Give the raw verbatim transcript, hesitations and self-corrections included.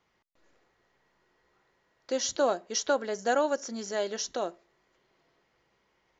ты что и что блядь здороваться нельзя или что